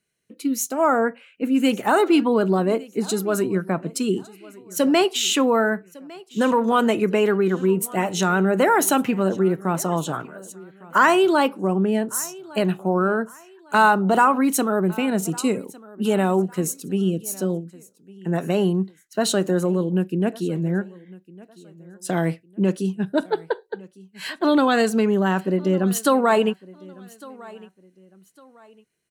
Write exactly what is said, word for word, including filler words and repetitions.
two star if you think other people would love it. It just wasn't your cup of tea. So make sure, number one, that your beta reader reads that genre. There are some people that read across all genres. I like romance and horror, um, but I'll read some urban fantasy too, you know, because to me it's still in that vein, especially if there's a little nookie nookie in there. Sorry, nookie. I don't know why this made me laugh, but it did. I'm still writing. I'm still writing. I'm still writing.